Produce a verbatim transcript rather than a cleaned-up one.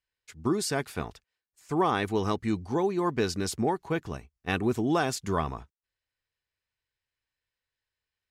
Bruce Eckfeldt. Thrive will help you grow your business more quickly and with less drama.